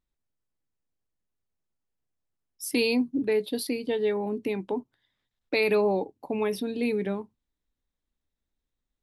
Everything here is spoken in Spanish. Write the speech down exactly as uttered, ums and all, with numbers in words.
Sí, de hecho sí, ya llevo un tiempo, pero como es un libro,